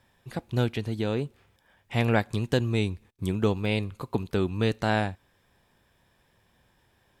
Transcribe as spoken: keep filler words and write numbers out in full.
khắp nơi trên thế giới. Hàng loạt những tên miền, những domain có cụm từ meta.